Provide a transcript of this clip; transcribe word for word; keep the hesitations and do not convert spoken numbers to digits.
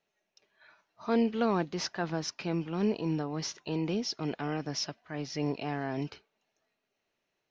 Hornblower discovers Cambronne in the West Indies on a rather surprising errand.